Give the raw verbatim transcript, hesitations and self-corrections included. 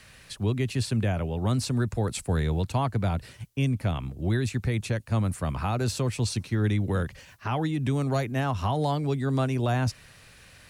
We'll get you some data. We'll run some reports for you. We'll talk about income. Where's your paycheck coming from? How does Social Security work? How are you doing right now? How long will your money last?